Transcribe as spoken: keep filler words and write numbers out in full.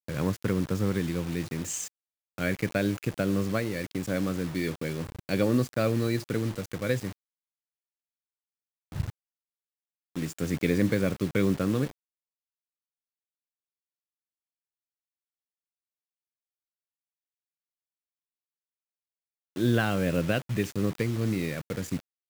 Hagamos preguntas sobre League of Legends. A ver qué tal, qué tal nos vaya, a ver quién sabe más del videojuego. Hagámonos cada uno diez preguntas, ¿te parece? Listo, si quieres empezar tú preguntándome. La verdad, de eso no tengo ni idea, pero si